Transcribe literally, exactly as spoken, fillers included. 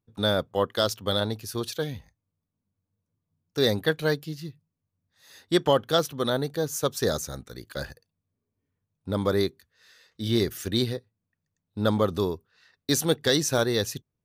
اپنا پوڈکاسٹ بنانے کی سوچ رہے ہیں تو اینکر ٹرائی کیجیے۔ یہ پوڈکاسٹ بنانے کا سب سے آسان طریقہ ہے۔ نمبر ایک، یہ فری ہے۔ نمبر دو، اس میں کئی سارے ایسے